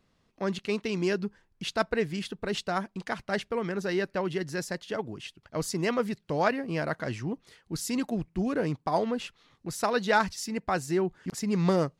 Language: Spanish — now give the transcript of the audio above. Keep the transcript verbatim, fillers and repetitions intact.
onde Quem Tem Medo está previsto para estar em cartaz pelo menos aí até o dia dezessete de agosto. É o Cinema Vitória, em Aracaju, o Cine Cultura, em Palmas, o Sala de Arte Cine Paseu e o Cineman,